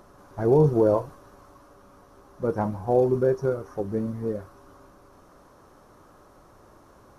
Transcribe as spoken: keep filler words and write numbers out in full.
I was well, but I'm all the better for being here.